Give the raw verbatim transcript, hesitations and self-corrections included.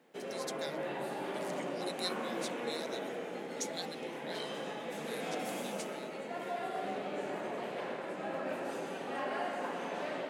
These two guys, if you want to get around somebody that are trying to do right,